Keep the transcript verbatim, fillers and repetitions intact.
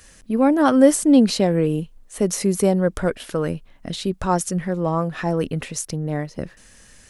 "You are not listening, chérie," said Suzanne reproachfully, as she paused in her long, highly interesting narrative.